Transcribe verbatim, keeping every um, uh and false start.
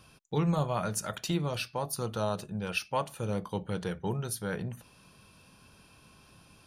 Ulmer war als aktiver Sportsoldat in der Sportfördergruppe der Bundeswehr in